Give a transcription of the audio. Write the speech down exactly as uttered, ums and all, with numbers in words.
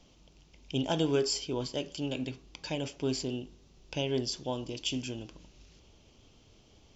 In other words, he was acting like the kind of person parents warn their children about.